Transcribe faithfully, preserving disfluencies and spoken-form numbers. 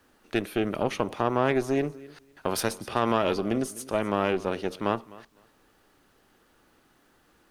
den Film auch schon ein paar Mal gesehen. Aber was heißt ein paar Mal? Also mindestens dreimal, sage ich jetzt mal.